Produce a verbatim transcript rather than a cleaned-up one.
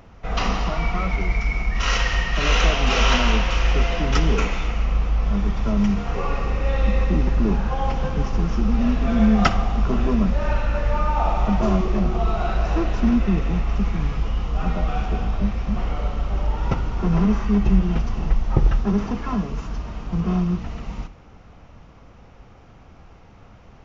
Time passes, and I started working on it for two years, and it turned completely blue. I can still see the light in me, a good woman, a bad end. Such people rectified. A bad thing, when I received your letter, I was surprised, and then